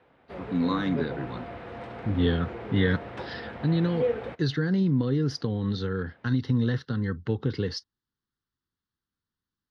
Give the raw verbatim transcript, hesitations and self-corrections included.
fucking lying to everyone. Yeah, yeah. And you know, is there any milestones or anything left on your bucket list